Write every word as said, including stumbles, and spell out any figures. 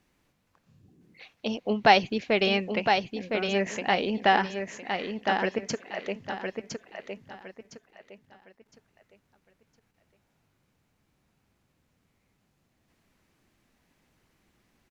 Es un país es un diferente. país Entonces, diferente. ahí está. Entonces, ahí está. Aparte chocolate, aparte chocolate, aparte chocolate, aparte chocolate, aparte chocolate.